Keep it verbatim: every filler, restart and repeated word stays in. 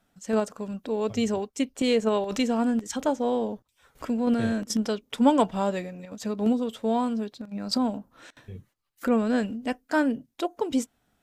제가 그럼 또 어디서 아이고. 오티티에서 어디서 하는지 찾아서 네. 그거는 진짜 조만간 봐야 되겠네요. 제가 너무 좋아하는 설정이어서. 네. 그러면은 약간 조금 비슷